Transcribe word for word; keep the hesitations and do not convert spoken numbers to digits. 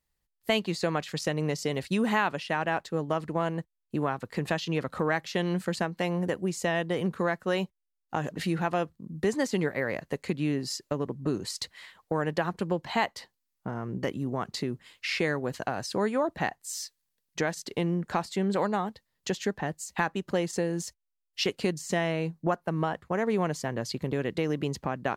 Thank you so much for sending this in. If you have a shout out to a loved one, you have a confession, you have a correction for something that we said incorrectly, uh, if you have a business in your area that could use a little boost, or an adoptable pet um, that you want to share with us, or your pets, dressed in costumes or not, just your pets, happy places, shit kids say, what the mutt, whatever you want to send us, you can do it at daily beans pod dot